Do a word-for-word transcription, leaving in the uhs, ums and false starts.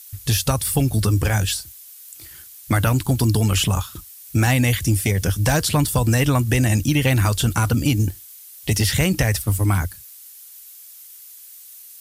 De stad fonkelt en bruist. Maar dan komt een donderslag. mei negentien veertig. Duitsland valt Nederland binnen en iedereen houdt zijn adem in. Dit is geen tijd voor vermaak.